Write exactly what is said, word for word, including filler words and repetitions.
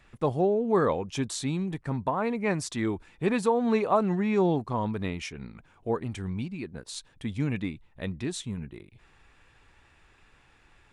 If the whole world should seem to combine against you, it is only unreal combination, or intermediateness to unity and disunity.